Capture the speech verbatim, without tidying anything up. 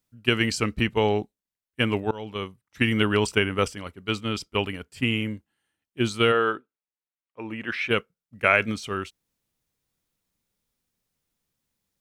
giving some people in the world of treating their real estate investing like a business, building a team. Is there a leadership guidance or